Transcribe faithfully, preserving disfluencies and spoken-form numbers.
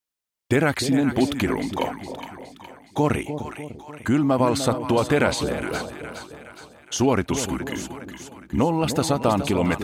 Teräksinen putkirunko. Kori. Kylmävalssattua teräslevyä. Suorituskyky. Nollasta sataan kilometriä.